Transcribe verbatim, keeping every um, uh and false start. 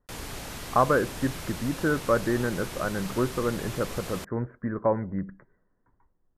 Aber es gibt Gebiete, bei denen es einen größeren Interpretationsspielraum gibt.